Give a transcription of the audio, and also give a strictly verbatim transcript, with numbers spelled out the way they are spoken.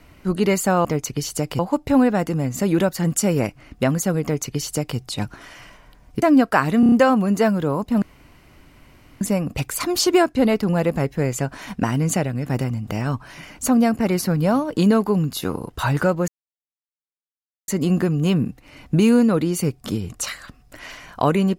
독일에서 떨치기 시작해 호평을 받으면서 유럽 전체에 명성을 떨치기 시작했죠. 상상력과 아름다운 문장으로 평생 백삼십여 편의 동화를 발표해서 많은 사랑을 받았는데요. 성냥팔이 소녀, 인어공주, 벌거벗은 임금님, 미운 오리 새끼, 참 어린이